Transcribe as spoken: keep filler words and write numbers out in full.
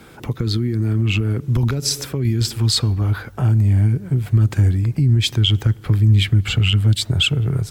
pokazuje nam, że bogactwo jest w osobach, a nie w materii. I myślę, że tak powinniśmy przeżywać nasze relacje.